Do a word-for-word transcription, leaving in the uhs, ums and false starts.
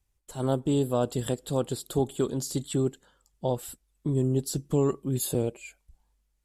Tanabe war Direktor des Tokyo Institute of Municipal Research.